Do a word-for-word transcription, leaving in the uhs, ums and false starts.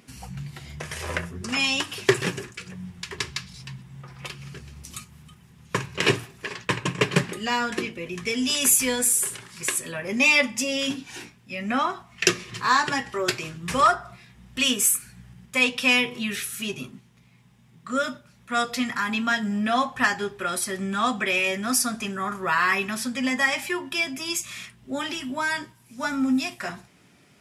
make laundry very delicious. It's a lot of energy, you know, and my protein. But please take care your feeding. Good protein animal, no product process, no bread, no something not right, no something like that. If you get this, only one one muñeca,